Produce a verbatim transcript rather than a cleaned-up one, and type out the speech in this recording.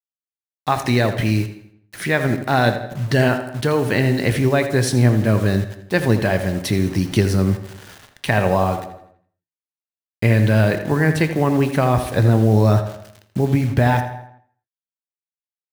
off the L P. If you haven't uh, d- dove in, if you like this and you haven't dove in, definitely dive into the Gizm catalog. And uh, we're going to take one week off, and then we'll uh, we'll be back